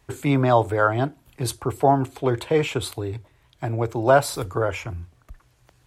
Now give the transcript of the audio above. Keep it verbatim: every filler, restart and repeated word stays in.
The female variant is performed flirtatiously and with less aggression.